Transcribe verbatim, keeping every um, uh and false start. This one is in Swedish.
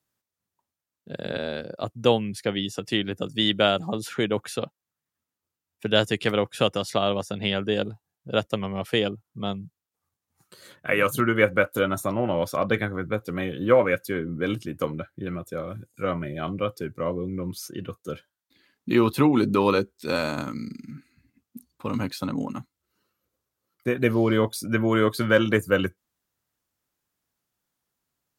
eh, att de ska visa tydligt att vi bär halsskydd också. För där tycker jag väl också att det har slarvats en hel del. Rätta mig om jag har fel, men... Nej, jag tror du vet bättre än nästan någon av oss. Adde kanske vet bättre, men jag vet ju väldigt lite om det i och med att jag rör mig i andra typer av ungdomsidrotter. Det är otroligt dåligt eh, på de högsta nivåerna. Det, det, vore ju också, det vore ju också väldigt, väldigt